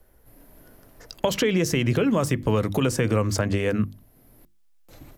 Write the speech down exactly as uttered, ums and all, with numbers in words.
ஆஸ்திரேலிய செய்திகள் வாசிப்பவர் குலசேகரம் சஞ்சயன்.